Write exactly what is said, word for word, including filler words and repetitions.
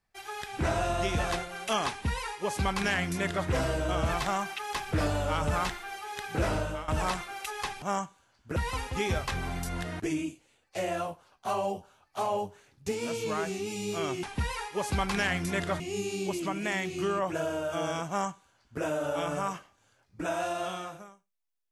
Yeah, uh, what's my name, nigga? Uh-huh, uh-huh, uh-huh, huh, yeah. B L O O D. That's right, uh, what's my name, nigga? What's my name, girl? Uh-huh, uh-huh, blood.